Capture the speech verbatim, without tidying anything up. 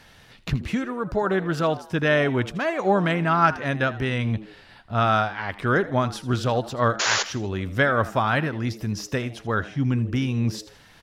computer-reported results today, which may or may not end up being uh, accurate once results are actually verified, at least in states where human beings